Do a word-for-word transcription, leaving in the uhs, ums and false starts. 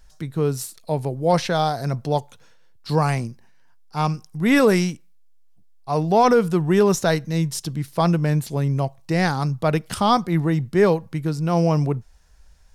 because of a washer and a block drain. Um, really, a lot of the real estate needs to be fundamentally knocked down, but it can't be rebuilt because no one would